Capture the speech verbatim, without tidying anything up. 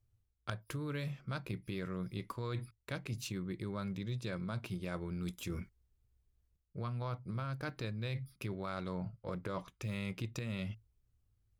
Ature ma kipito i koc ka kicibo i wang dirija ma kiyabo nucu wang ot ma katene kiwalo odok tenge ki tenge.